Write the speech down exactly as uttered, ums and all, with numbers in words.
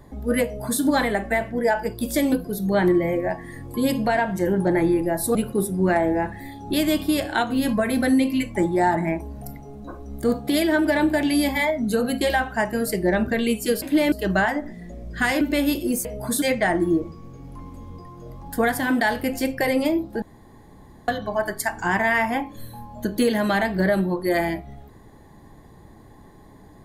पूरे खुशबू आने लगता है, पूरे आपके किचन में खुशबू आने लगेगा। तो एक बार आप जरूर बनाइएगा, सोरी खुशबू आएगा। ये देखिए अब ये बड़ी बनने के लिए तैयार है। तो तेल हम गरम कर लिए हैं, जो भी तेल आप खाते हो उसे गरम कर लीजिए। उस फ्लेम के बाद हाई पे ही इस खुशबू डालिए। थोड़ा सा हम डाल के चेक करेंगे तो तेल बहुत अच्छा आ रहा है, तो तेल हमारा गरम हो गया है।